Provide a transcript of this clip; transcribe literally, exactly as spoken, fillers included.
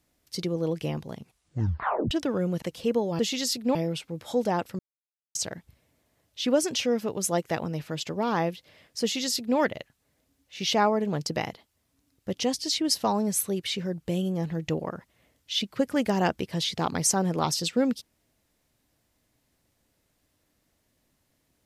to do a little gambling. Mm. To the room with the cable wire, so she just ignored wires were pulled out from her. She wasn't sure if it was like that when they first arrived, so she just ignored it. She showered and went to bed. But just as she was falling asleep, she heard banging on her door. She quickly got up because she thought my son had lost his room key.